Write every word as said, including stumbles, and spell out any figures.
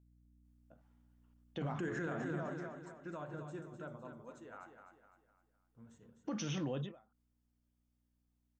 对吧？对，是的，是的，知道要基础代码的逻辑啊，东西不只是逻辑吧。